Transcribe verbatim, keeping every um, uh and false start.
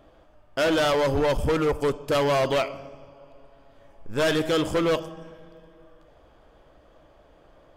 ألا وهو خلق التواضع. ذلك الخلق